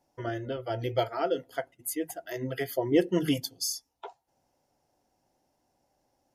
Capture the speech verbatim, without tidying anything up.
Die Gemeinde war liberal und praktizierte einen reformierten Ritus.